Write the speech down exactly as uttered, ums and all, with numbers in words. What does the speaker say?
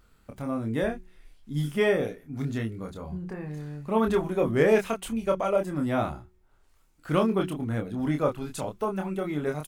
나타나는 게 이게 문제인 거죠. 네. 그러면 이제 우리가 왜 사춘기가 빨라지느냐 그런 걸 조금 해요. 우리가 도대체 어떤 환경이길래